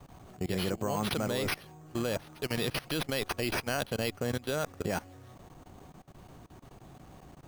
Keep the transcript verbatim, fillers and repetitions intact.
You're gonna get a bronze medalist. Lift. I mean, if you just make a snatch and a clean and jerk. Yeah.